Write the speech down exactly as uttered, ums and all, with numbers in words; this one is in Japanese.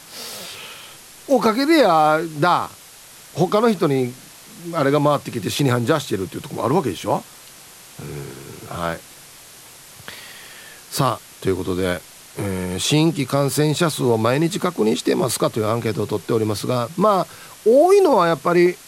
おかげでやだ他の人にあれが回ってきて死にはんじゃしてるっていうところもあるわけでしょ。うん、はい。さあということで、えー、新規感染者数を毎日確認していますかというアンケートを取っておりますが、まあ多いのはやっぱり